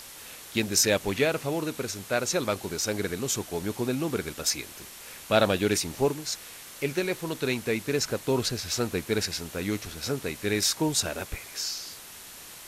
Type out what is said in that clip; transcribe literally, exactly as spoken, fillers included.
Quien desea apoyar, favor de presentarse al Banco de Sangre del Nosocomio con el nombre del paciente. Para mayores informes, el teléfono treinta y tres catorce sesenta y tres sesenta y ocho sesenta y tres con Sara Pérez.